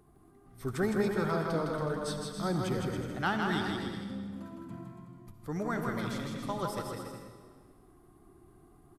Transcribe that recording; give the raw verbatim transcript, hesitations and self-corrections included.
For Dreammaker Hot Dog Cards, I'm Jerry. And I'm Reedy. For more information, call us at